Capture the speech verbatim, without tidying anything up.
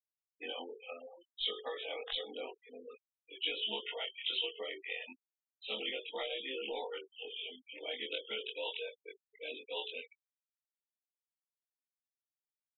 you know, uh, certain cars have it, certain don't. You know, it just looked right. It just looked right, and somebody got the right idea to lower it. And, you know, I give that credit to Beltec, the guys at Beltec.